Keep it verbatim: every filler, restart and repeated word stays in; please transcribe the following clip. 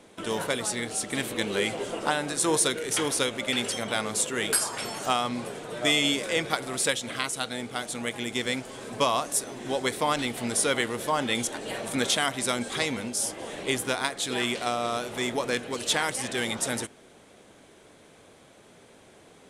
fairly significantly, and it's also it's also beginning to come down on streets. Um, the impact of the recession has had an impact on regular giving, but what we're finding from the survey of findings from the charities' own payments is that actually uh, the what they what the charities are doing in terms of